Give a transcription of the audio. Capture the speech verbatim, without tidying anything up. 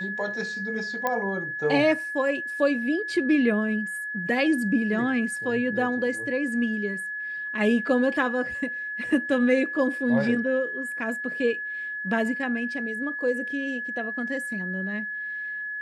pode ter sido nesse valor, então. É, foi, foi vinte bilhões. dez bilhões foi o da um, dois, três milhas. Aí, como eu tava, eu tô meio confundindo Olha, os casos, porque basicamente é a mesma coisa que que estava acontecendo, né?